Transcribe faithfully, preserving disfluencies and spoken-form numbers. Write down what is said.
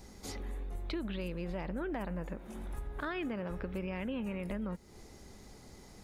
To gravies ആയിരുന്നു ഉണ്ടായിരുന്നത്. ആ ഇന്നലെ നമുക്ക് ബിരിയാണി എങ്ങനെയുണ്ടെന്ന് നോക്കാം.